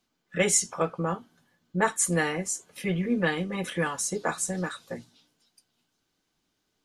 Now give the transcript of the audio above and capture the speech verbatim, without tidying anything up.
Réciproquement, Martinès fut lui-même influencé par Saint-Martin.